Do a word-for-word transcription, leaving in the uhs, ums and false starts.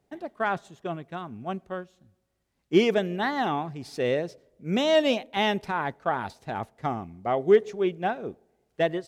Antichrist is going to come, one person. Even now, he says, many antichrists have come, by which we know that it's